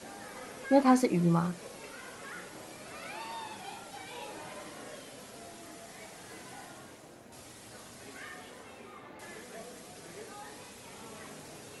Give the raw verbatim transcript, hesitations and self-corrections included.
因为它是鱼吗？